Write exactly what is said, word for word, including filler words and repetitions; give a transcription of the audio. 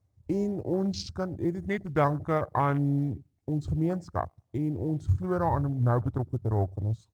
En ons kan het dit net te danke aan ons gemeenskap en ons glo daaraan om nou betrokke te raak in ons